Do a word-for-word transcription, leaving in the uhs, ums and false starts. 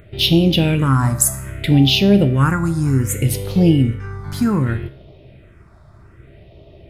change our lives to ensure the water we use is clean, pure,